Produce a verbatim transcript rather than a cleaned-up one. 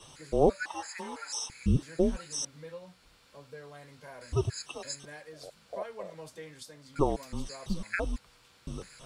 They're cutting in the middle of their landing pattern, and that is probably one of the most dangerous things you can do on this drop zone.